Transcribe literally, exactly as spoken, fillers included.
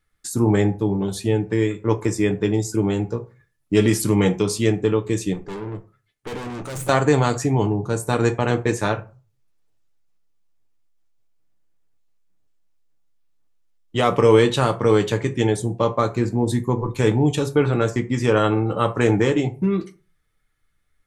instrumento, uno siente lo que siente el instrumento y el instrumento siente lo que siente uno. Pero nunca es tarde, Máximo, nunca es tarde para empezar. Y aprovecha, aprovecha que tienes un papá que es músico porque hay muchas personas que quisieran aprender y mm,